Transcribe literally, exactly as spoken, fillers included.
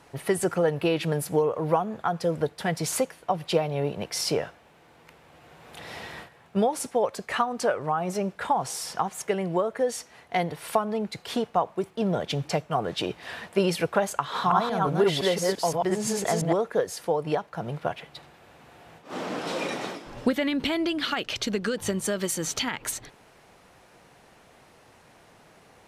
The physical engagements will run until the twenty-sixth of January next year. More support to counter rising costs, upskilling workers and funding to keep up with emerging technology. These requests are high on the wish list of businesses and workers for the upcoming budget. With an impending hike to the goods and services tax,